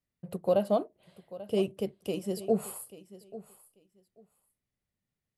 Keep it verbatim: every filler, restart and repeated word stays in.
tu corazón, que, que, que dices, uff,